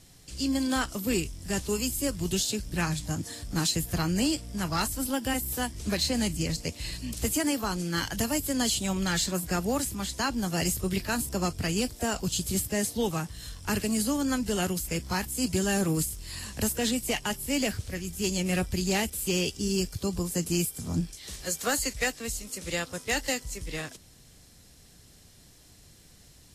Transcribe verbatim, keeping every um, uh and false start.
Именно вы готовите будущих граждан нашей страны. На вас возлагаются большие надежды. Татьяна Ивановна, давайте начнем наш разговор с масштабного республиканского проекта «Учительское слово», организованном Белорусской партией «Беларусь». Расскажите о целях проведения мероприятия и кто был задействован. С двадцать пятого сентября по пятое октября